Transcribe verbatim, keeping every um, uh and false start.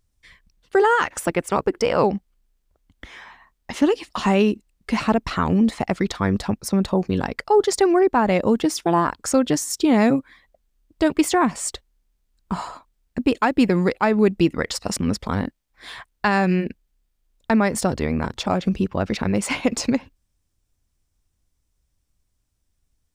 relax, like it's not a big deal. I feel like if I had a pound for every time t- someone told me like, oh, just don't worry about it, or just relax, or just, you know, don't be stressed. Oh, I'd be, I'd be the, ri- I would be the richest person on this planet. Um, I might start doing that, charging people every time they say it to me.